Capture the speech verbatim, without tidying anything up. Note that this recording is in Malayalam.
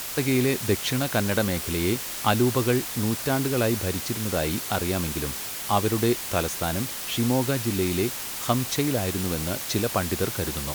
കർണാടകയിലെ ദക്ഷിണ കന്നഡ മേഖലയെ അലൂപകൾ നൂറ്റാണ്ടുകളായി ഭരിച്ചിരുന്നതായി അറിയാമെങ്കിലും അവരുടെ തലസ്ഥാനം ഷിമോഗ ജില്ലയിലെ ഹംഛയിലായിരുന്നുവെന്ന് ചില പണ്ഡിതർ കരുതുന്നു.